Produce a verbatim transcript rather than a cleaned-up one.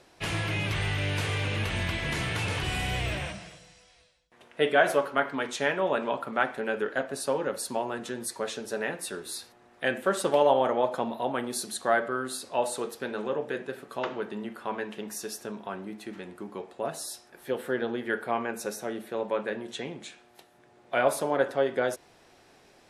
Hey guys, welcome back to my channel and welcome back to another episode of Small Engines Questions and Answers. And first of all, I want to welcome all my new subscribers. Also, it's been a little bit difficult with the new commenting system on YouTube and Google plus. Feel free to leave your comments as to how you feel about that new change. I also want to tell you guys